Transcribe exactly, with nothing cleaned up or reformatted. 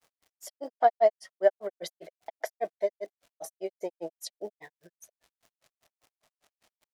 Certain pilots will receive extra benefits whilst using certain nouns.